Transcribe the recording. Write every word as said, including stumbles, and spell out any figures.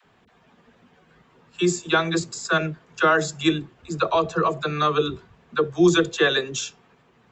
His youngest son, Charles Gill, is the author of the novel "The Boozer Challenge".